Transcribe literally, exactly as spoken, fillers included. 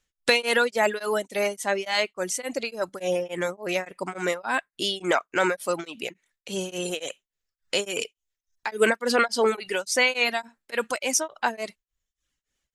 Pero ya luego entré en esa vida de call center y dije: "Bueno, voy a ver cómo me va", y no, no me fue muy bien. Eh, eh, Algunas personas son muy groseras, pero, pues, eso, a ver,